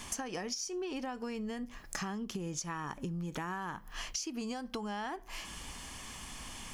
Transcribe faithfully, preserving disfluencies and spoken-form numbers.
그래서 열심히 일하고 있는 관계자입니다. 십이 년 동안